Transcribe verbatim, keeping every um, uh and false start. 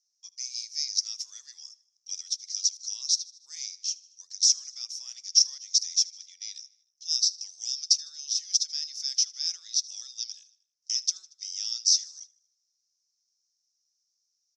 But B E V is not for everyone, whether it's because of cost, range, or concern about finding a charging station when you need it. Plus, the raw materials used to manufacture batteries are limited. Enter Beyond Zero.